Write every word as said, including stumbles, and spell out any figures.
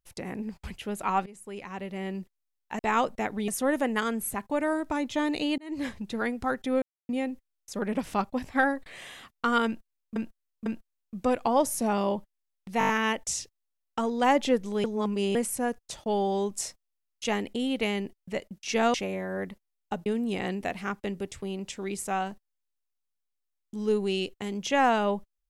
often, which was obviously added in about that reason, sort of a non sequitur by Jen Aydin during part two of Union, sort of to fuck with her. Um, but also that allegedly Melissa told Jen Aydin that Joe shared a union that happened between Teresa, Louis, and Joe